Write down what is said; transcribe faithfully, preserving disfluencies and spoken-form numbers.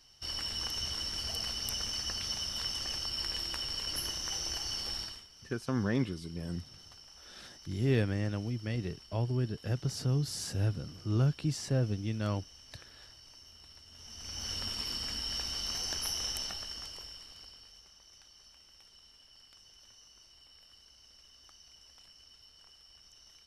Hit some ranges again. Yeah, man, and we made it all the way to episode seven. Lucky seven, you know.